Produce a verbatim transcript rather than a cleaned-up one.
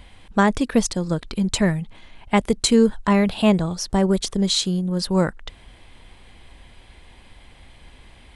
Monte Cristo looked in turn at the two iron handles by which the machine was worked.